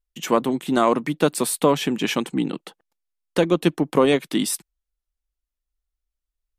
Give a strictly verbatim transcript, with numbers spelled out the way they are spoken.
ładunki na orbitę co sto osiemdziesiąt minut. Tego typu projekty istnieją.